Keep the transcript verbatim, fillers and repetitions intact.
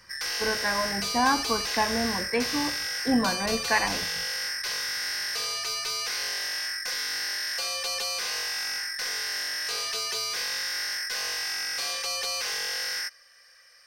protagonizada por Carmen Montejo y Manuel Caray.